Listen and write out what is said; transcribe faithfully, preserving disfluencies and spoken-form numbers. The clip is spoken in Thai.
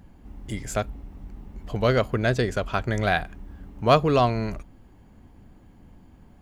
อีกสักผมว่ากับคุณน่าจะอีกสักพักนึงแหละผมว่าคุณลอง